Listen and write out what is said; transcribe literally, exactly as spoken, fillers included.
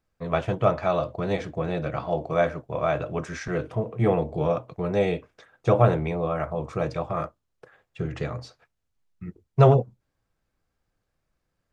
完全断开了，国内是国内的，然后国外是国外的。我只是通用了国国内交换的名额，然后出来交换，就是这样子。嗯，那我